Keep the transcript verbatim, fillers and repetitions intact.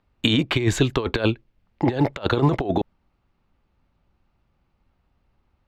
ഈ കേസിൽ തോറ്റാൽ ഞാൻ തകർന്നു പോകും.